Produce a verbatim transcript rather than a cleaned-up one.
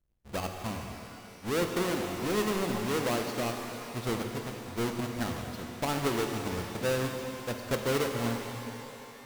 dot com. Your family, your home, your livestock deserve a different version of counties. So find your local dealer today. That's Kubota Orange